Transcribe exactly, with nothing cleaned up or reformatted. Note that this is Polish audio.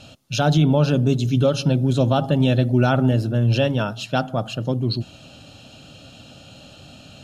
Rzadziej może być widoczne guzowate, nieregularne zwężenia światła przewodu żółtego.